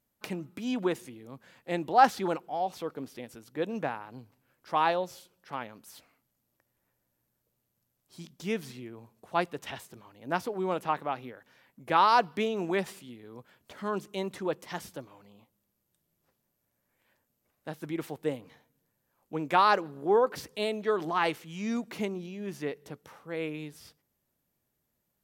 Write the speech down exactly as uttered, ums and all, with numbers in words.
can be with you and bless you in all circumstances, good and bad, trials, triumphs. He gives you quite the testimony. And that's what we want to talk about here. God being with you turns into a testimony. That's the beautiful thing. When God works in your life, you can use it to praise